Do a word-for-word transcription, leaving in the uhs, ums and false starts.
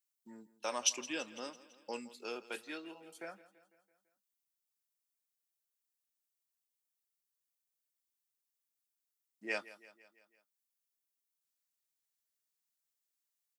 danach studieren, ne? Und äh, bei dir so ungefähr? Ja.